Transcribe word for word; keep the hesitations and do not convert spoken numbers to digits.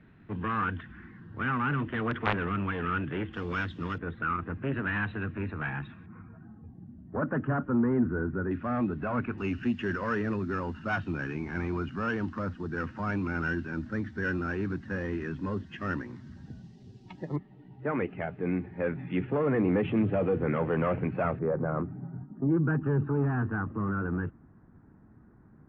Broad. Well, I don't care which way the runway runs, east or west, north or south. A piece of ass is a piece of ass. What the captain means is that he found the delicately featured Oriental girls fascinating, and he was very impressed with their fine manners and thinks their naivete is most charming. Tell me, Captain, have you flown any missions other than over North and South Vietnam? You bet your sweet ass I've flown other missions.